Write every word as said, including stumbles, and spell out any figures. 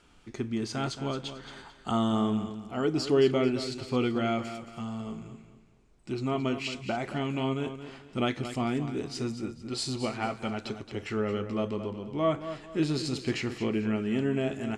It could be a Sasquatch. Um, I read the story about it. It's just a photograph. Um, there's not much background on it that I could find. It says that this is what happened. I took a picture of it, blah, blah, blah, blah, blah. It's just this picture floating around the internet, and